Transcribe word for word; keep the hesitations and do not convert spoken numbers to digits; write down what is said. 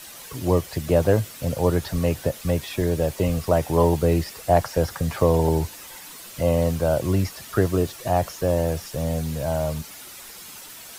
work together in order to make that make sure that things like role-based access control and uh, least privileged access and um,